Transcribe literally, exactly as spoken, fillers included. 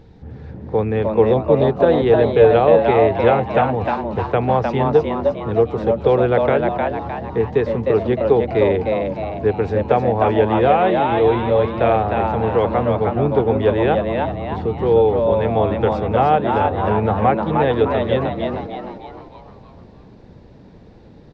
con el cordón cuneta y el empedrado que ya estamos, estamos haciendo en el otro sector de la calle. Este es un proyecto que le presentamos a Vialidad y hoy no está, estamos trabajando en conjunto con Vialidad. Nosotros ponemos el personal y la, unas máquinas, ellos también